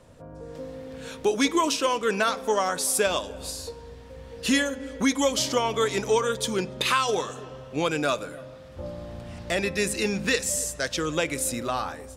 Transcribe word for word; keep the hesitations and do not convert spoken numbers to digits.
But we grow stronger not for ourselves. Here, we grow stronger in order to empower one another. And it is in this that your legacy lies.